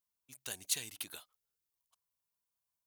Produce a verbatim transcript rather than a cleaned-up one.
തനിച്ചായിരിക്കുക.